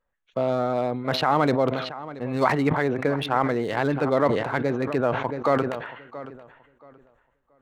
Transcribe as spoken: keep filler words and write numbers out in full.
فمش عملي برضه. ان الواحد يجيب حاجه زي كده مش عملي. هل انت جربت حاجه زي كده؟ فكرت؟